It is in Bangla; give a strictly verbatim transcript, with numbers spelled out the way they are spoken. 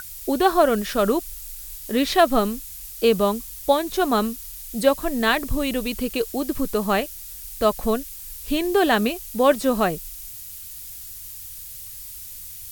উদাহরণস্বরূপ, ঋষভম এবং পঞ্চমম যখন নাটভৈরবী থেকে উদ্ভূত হয়, তখন হিন্দোলামে বর্জ্য হয়।